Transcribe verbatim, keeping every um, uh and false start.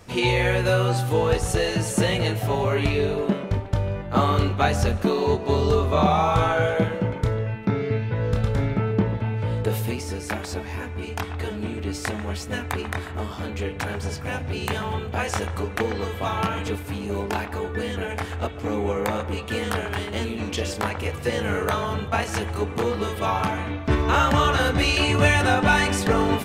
Hear those voices singing for you on Bicycle Boulevard. The faces are so happy, commute is somewhere snappy, a hundred times as scrappy on Bicycle Boulevard. You'll feel like a winner, a pro or a beginner, and you just might get thinner on Bicycle Boulevard. I wanna be where the bikes roam